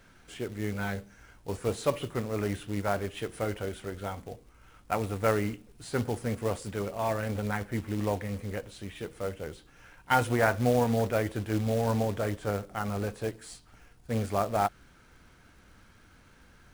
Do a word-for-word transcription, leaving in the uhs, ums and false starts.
Ship view now, or for subsequent release, we've added ship photos, for example. That was a very simple thing for us to do at our end, and now people who log in can get to see ship photos. As we add more and more data, do more and more data analytics, things like that,